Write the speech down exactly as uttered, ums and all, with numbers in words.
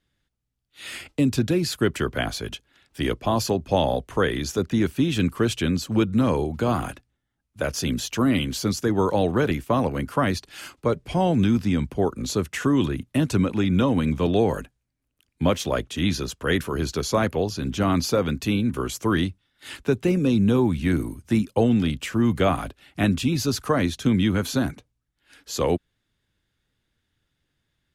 In today's scripture passage, the Apostle Paul prays that the Ephesian Christians would know God. That seems strange since they were already following Christ, but Paul knew the importance of truly, intimately knowing the Lord. Much like Jesus prayed for his disciples in John seventeen, verse three, that they may know you, the only true God, and Jesus Christ whom you have sent. So